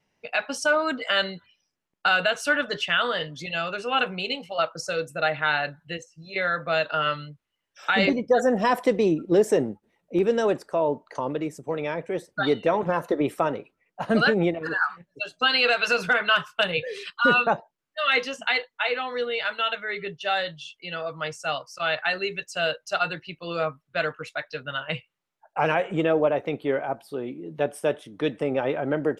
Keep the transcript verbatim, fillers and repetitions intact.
episode. And uh, that's sort of the challenge, you know. There's a lot of meaningful episodes that I had this year, but um, I... But it doesn't have to be, listen, even though it's called comedy supporting actress, right. you don't have to be funny. I well, mean, you know. There's plenty of episodes where I'm not funny. Um, no, I just, I, I don't really, I'm not a very good judge, you know, of myself. So I, I leave it to, to other people who have better perspective than I. And I, you know what, I think you're absolutely, that's such a good thing. I, I remember